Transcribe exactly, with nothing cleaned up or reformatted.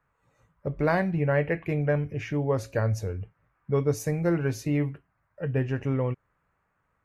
A planned United Kingdom issue was cancelled, though the single received a digital only.